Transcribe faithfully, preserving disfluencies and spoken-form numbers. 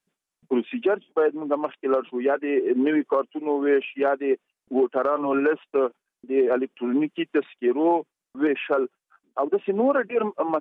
پروسیجر باید موږ مخکې لاړ شو، یا د نوي کارتونو ویش، یا د ووټرانو لیست، د الکترونیکي تذکرو ویشل او د نور ډیر